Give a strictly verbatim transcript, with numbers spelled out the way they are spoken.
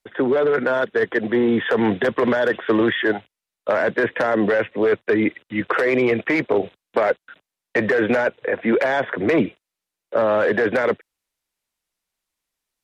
as to whether or not there can be some diplomatic solution uh, at this time rests with the Ukrainian people. But it does not, if you ask me, uh, it does not appear